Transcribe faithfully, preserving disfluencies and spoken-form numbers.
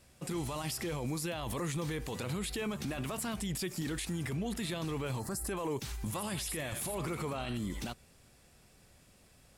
Valašského muzea v Rožnově pod Radhoštěm na dvacátý třetí ročník multižánrového festivalu Valašské folkrokování.